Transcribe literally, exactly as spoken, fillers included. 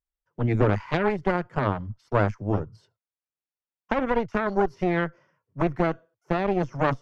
when you go to harrys.com slash woods. Hi, everybody. Tom Woods here. We've got Thaddeus Russell.